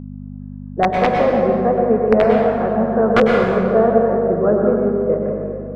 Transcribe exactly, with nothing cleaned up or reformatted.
La chapelle du Sacré-Cœur a conservé son hauteur et ses boiseries du siècle.